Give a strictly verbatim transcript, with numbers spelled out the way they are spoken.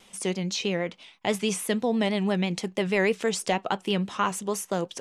stood and cheered as these simple men and women took the very first step up the impossible slopes